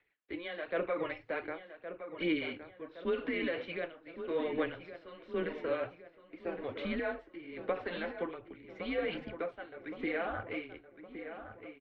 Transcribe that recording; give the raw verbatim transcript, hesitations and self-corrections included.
tenía la carpa con estaca. Eh, por suerte la chica nos dijo, bueno, si son solo esas, esas mochilas, eh, pásenlas por la policía y si pasan la P C A, eh,